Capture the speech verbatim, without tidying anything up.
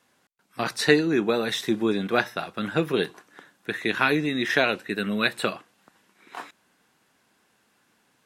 Mae'r teulu welais ti flwyddyn diwethaf yn hyfryd, felly rhaid i ni siarad gyda nhw eto.